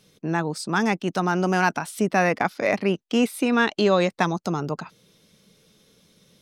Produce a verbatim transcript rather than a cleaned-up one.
La Guzmán, aquí tomándome una tacita de café riquísima y hoy estamos tomando café.